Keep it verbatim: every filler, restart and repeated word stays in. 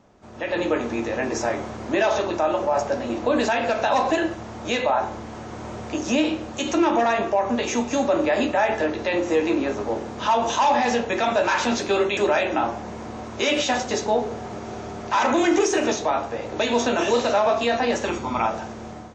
Let anybody be there and decide. मेरा उससे कोई ताल्लुक वास्ता नहीं है, कोई डिसाइड करता है। और फिर ये बात कि ये इतना बड़ा इंपॉर्टेंट इशू क्यों बन गया? He died ten, thirteen years ago. How how has it become the national security issue right now? एक शख्स जिसको आर्गुमेंट ही सिर्फ इस बात पे है भाई वो उसने नबूवत का दावा किया था या सिर्फ गुमराह था।